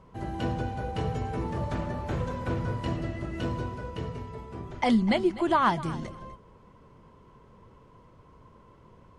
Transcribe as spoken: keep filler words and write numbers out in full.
الملك العادل.